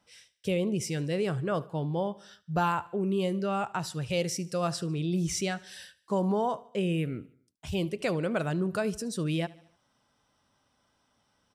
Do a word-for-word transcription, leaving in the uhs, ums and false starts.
Qué bendición de Dios, ¿no? Cómo va uniendo a, a su ejército, a su milicia, cómo eh, gente que uno en verdad nunca ha visto en su vida